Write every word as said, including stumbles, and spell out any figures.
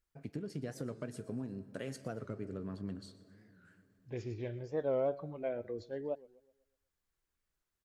capítulos y ya solo apareció como en tres, cuatro capítulos más o menos. Decisiones era como la de Rosa de Guadalupe.